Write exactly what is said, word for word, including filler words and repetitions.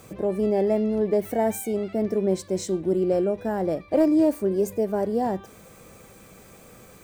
Provine lemnul de frasin pentru meșteșugurile locale. Relieful este variat.